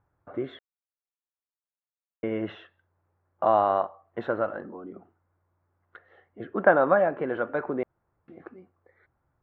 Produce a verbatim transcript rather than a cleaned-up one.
is, és, a, és az aranyborjú. És utána a Vajákél és a Pekudé